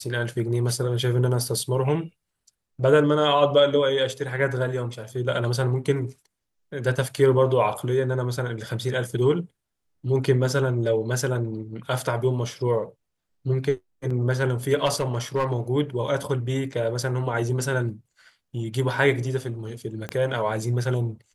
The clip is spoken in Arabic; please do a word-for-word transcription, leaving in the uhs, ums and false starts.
خمسين ألف جنيه مثلا انا شايف ان انا استثمرهم، بدل ما انا اقعد بقى اللي هو ايه اشتري حاجات غاليه ومش عارف ايه. لا انا مثلا ممكن، ده تفكير برضو عقلية، ان انا مثلا ال خمسين ألف دول ممكن مثلا لو مثلا افتح بيهم مشروع، ممكن مثلا في اصلا مشروع موجود وادخل بيه كمثلا هم عايزين مثلا يجيبوا حاجه جديده في الم- في المكان، او عايزين مثلا